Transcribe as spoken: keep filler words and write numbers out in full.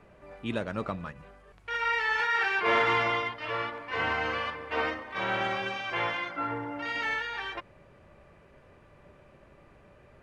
y la ganó Campmany.